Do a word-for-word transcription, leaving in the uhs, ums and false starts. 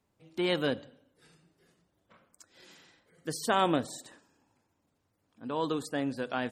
David, the psalmist, and all those things that I've